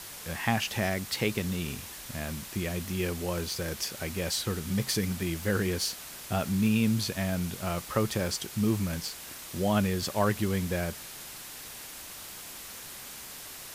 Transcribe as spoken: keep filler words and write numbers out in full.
hashtag take a knee. And the idea was that, I guess, sort of mixing the various uh, memes and uh, protest movements. One is arguing that